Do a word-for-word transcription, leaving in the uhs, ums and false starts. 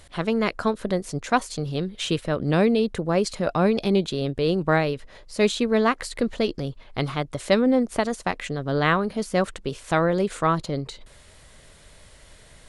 Having that confidence and trust in him, she felt no need to waste her own energy in being brave, so she relaxed completely and had the feminine satisfaction of allowing herself to be thoroughly frightened.